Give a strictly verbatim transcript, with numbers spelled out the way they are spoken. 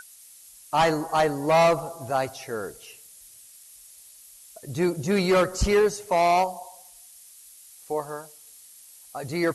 I, I love thy church. Do, do your tears fall for her? Uh, do your